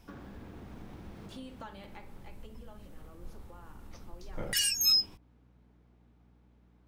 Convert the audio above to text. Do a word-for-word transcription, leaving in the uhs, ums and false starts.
ที่ตอนนี้ acting ที่เราเห็นนะเรารู้สึกว่าเขาอยาก